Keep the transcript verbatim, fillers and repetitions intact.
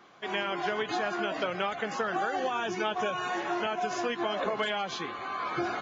Right now, Joey Chestnut, though, not concerned. Very wise not to not to sleep on Kobayashi.